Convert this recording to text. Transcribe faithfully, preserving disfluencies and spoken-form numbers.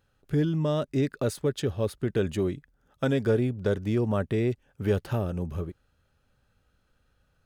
ફિલ્મમાં એક અસ્વચ્છ હોસ્પિટલ જોઈ અને ગરીબ દર્દીઓ માટે વ્યથા અનુભવી.